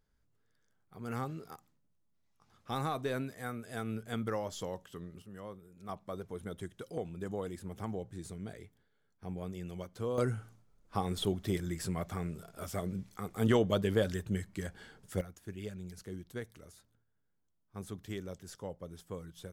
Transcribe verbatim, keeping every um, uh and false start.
Ja, men han, han hade en, en, en, en bra sak som, som jag nappade på, som jag tyckte om. Det var ju liksom att han var precis som mig. Han var en innovatör. Han såg till liksom att han, alltså han, han, han jobbade väldigt mycket för att föreningen ska utvecklas. Han såg till att det skapades förutsättningar